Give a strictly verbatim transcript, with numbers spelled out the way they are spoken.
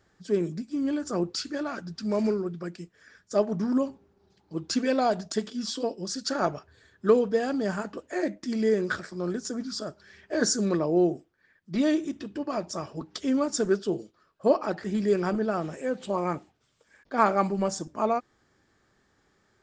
tsweng di kenyeletsa ho thibela ditimamollo dibakeng tsa bodulo, ho thibela dithekiso ho setjhaba le ho beha mehato e tiileng kgahlanong le tshebedisano e seng molaong. D A e totobatsa ho kenywa tshebetsong ho atlehileng ha melawana e tshwarang ka hara bomasepala